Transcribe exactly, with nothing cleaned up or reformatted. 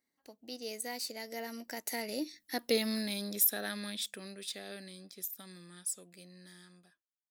Apo bbiri eza kiragala mu katale, apo emu ne ngisalamu ekitundu kyayo ne ngissa mu maaso g'ennamba.